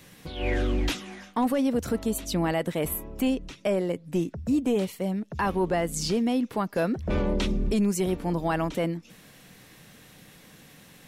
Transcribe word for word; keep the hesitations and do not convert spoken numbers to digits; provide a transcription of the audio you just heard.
Envoyez votre question à l'adresse t l d i d f m arobase gmail point com et nous y répondrons à l'antenne.